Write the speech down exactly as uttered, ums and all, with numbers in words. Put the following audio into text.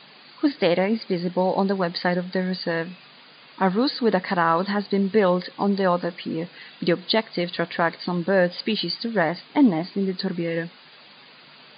whose data is visible on the website of the reserve. A roost with a cutout has been built on the other pier, with the objective to attract some bird species to rest and nest in the Torbiero.